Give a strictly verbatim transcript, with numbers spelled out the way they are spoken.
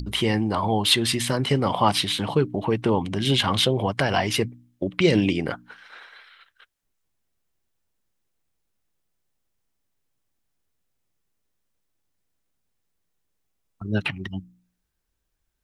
天，然后休息三天的话，其实会不会对我们的日常生活带来一些不便利呢？那肯定。